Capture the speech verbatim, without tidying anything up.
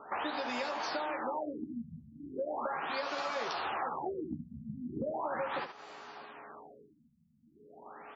To the outside, back the other way.